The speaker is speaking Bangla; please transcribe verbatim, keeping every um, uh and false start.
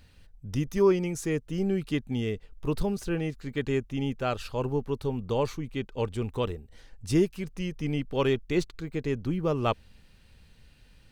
দ্বিতীয় ইনিংসে তিন উইকেট নিয়ে প্রথম শ্রেণীর ক্রিকেটে তিনি তাঁর সর্বপ্রথম দশ উইকেট অর্জন করেন, যে কীর্তি তিনি পরে টেস্ট ক্রিকেটে দুইবার লাভ করেন।